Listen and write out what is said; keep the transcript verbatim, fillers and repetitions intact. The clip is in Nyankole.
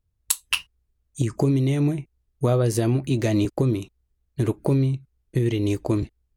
ikumi nemwe wabazamu igana ikumi ni rukumi bibiri nikumi.